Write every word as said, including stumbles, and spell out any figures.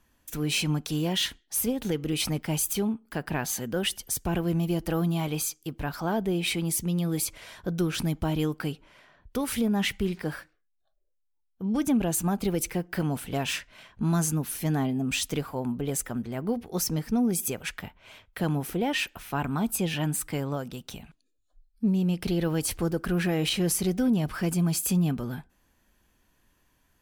Соответствующий макияж, светлый брючный костюм, как раз и дождь с порывами ветра унялись, и прохлада еще не сменилась душной парилкой, туфли на шпильках. Будем рассматривать как камуфляж. Мазнув финальным штрихом блеском для губ, усмехнулась девушка. Камуфляж в формате женской логики. Мимикрировать под окружающую среду необходимости не было.